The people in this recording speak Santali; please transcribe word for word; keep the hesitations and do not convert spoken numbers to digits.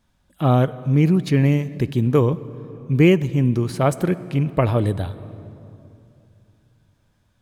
ᱟᱨ ᱢᱤᱨᱩ ᱪᱮᱸᱬᱮ ᱛᱮᱠᱤᱱ ᱫᱚ ᱵᱮᱫ ᱦᱤᱱᱫᱩ ᱥᱟᱥᱛᱨᱚ ᱠᱤᱱ ᱯᱟᱲᱦᱟᱣ ᱞᱮᱫᱟ ᱾